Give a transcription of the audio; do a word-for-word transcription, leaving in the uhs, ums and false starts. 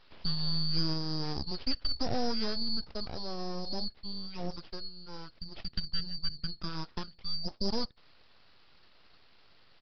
iya, maksudnya oo يعني مثلا أنا مامتي علشان في مشاكل بيني وبين بنتها خالتي وحوارات.